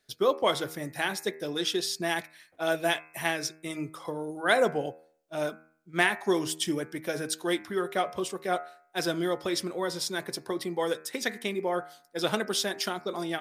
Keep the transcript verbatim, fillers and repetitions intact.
Built Bar is a fantastic, delicious snack uh, that has incredible uh, macros to it because it's great pre-workout, post-workout, as a meal replacement, or as a snack. It's a protein bar that tastes like a candy bar. There's one hundred percent chocolate on the outside.